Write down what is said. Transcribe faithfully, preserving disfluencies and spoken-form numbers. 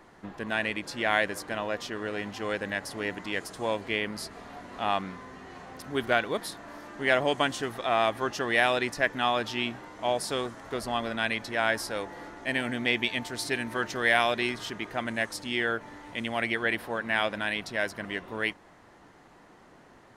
The nine eighty Ti that's going to let you really enjoy the next wave of D X twelve games. Um, we've got, whoops, we got a whole bunch of uh, virtual reality technology also goes along with the nine eighty Ti, so anyone who may be interested in virtual reality should be coming next year and you want to get ready for it now, the nine eighty Ti is going to be a great